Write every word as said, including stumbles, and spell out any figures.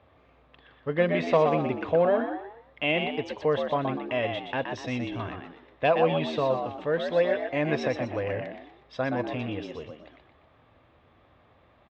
We're going to be solving the corner and its corresponding edge at the same time. That way you solve the first layer and the second layer simultaneously.